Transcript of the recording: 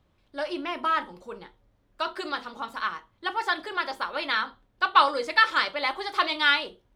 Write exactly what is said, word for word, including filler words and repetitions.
แล้วอีแม่บ้านของคุณเนี่ยก็ขึ้นมาทำความสะอาดแล้วพอฉันขึ้นมาจากสระว่ายน้ำกระเป๋าหลุยส์ฉันก็หายไปแล้วคุณจะทำยังไง